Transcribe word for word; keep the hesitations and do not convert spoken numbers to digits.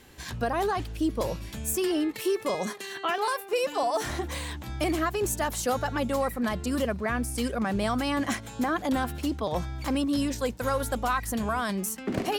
But I like people, seeing people. I love people. And having stuff show up at my door from that dude in a brown suit or my mailman, not enough people. I mean, he usually throws the box and runs. Hey,